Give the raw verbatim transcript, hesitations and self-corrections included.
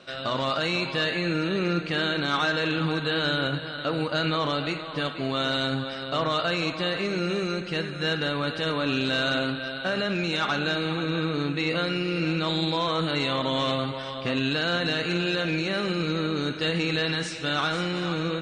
أرأيت إن كان على الهدى أو أمر بالتقوى أرأيت إن كذب وتولى ألم يعلم بأن الله يرى كلا لئن لم ينته لنسفعا